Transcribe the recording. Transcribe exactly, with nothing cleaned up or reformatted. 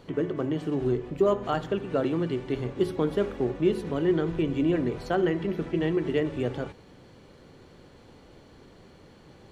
Belt बनने शुरू हुए जो आप आजकल की गाड़ियों में देखते हैं। इस कॉन्सेप्ट को निल्स वर्ले नाम के इंजीनियर ने साल नाइनटीन फिफ्टी नाइन में डिजाइन किया था।